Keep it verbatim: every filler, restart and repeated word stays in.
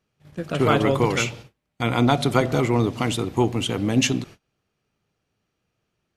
to have recourse. And, and that's, in fact, that was one of the points that the Pope himself mentioned.